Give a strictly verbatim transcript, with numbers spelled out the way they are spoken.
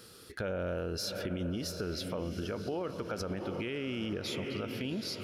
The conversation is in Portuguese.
feministas falando de aborto, casamento gay e assuntos afins.